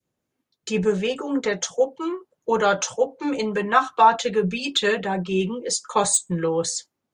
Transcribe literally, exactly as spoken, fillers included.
Die Bewegung der Truppen oder Truppen in benachbarte Gebiete dagegen ist kostenlos.